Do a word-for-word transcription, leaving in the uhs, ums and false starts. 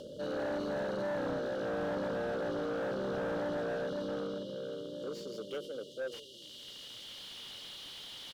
This is a different approach.